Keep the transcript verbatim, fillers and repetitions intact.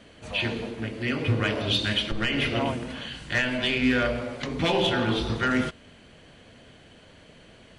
Chip McNeil to write this next arrangement, and the uh, composer is the very